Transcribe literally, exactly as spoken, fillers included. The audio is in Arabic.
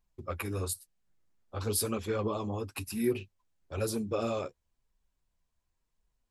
يبقى كده يا اسطى. اخر سنه فيها بقى مواد كتير، فلازم بقى